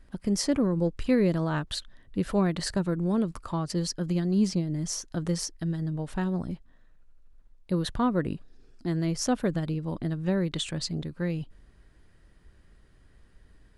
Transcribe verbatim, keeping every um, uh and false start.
A considerable period elapsed before I discovered one of the causes of the uneasiness of this amenable family. It was poverty, and they suffered that evil in a very distressing degree.